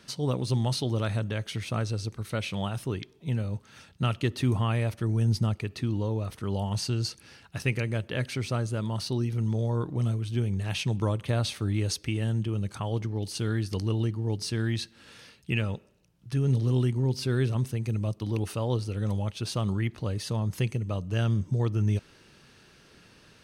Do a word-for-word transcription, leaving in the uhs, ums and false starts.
So that was a muscle that I had to exercise as a professional athlete, you know, not get too high after wins, not get too low after losses. I think I got to exercise that muscle even more when I was doing national broadcasts for E S P N, doing the College World Series, the Little League World Series. You know, doing the Little League World Series, I'm thinking about the little fellas that are going to watch this on replay. So I'm thinking about them more than the